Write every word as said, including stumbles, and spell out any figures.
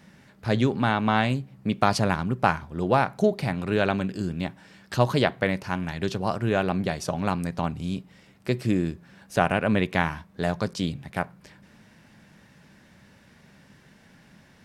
พายุมาไหมมีปลาฉลามหรือเปล่าหรือว่าคู่แข่งเรือลำอื่นๆเนี่ยเขาขยับไปในทางไหนโดยเฉพาะเรือลำใหญ่สองลำในตอนนี้ก็คือสหรัฐอเมริกาแล้วก็จีนนะครับ